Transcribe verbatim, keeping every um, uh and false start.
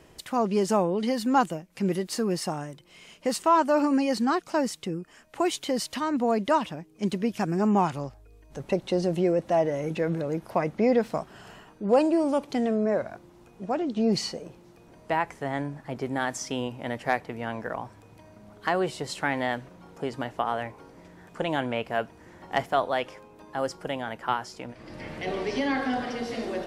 Twelve years old, his mother committed suicide. His father, whom he is not close to, pushed his tomboy daughter into becoming a model. The pictures of you at that age are really quite beautiful. When you looked in a mirror, what did you see? Back then, I did not see an attractive young girl. I was just trying to please my father. Putting on makeup, I felt like I was putting on a costume. And we'll begin our competition with